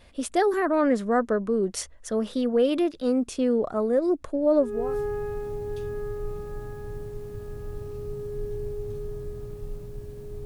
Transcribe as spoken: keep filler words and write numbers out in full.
He still had on his rubber boots, so he waded into a little pool of water.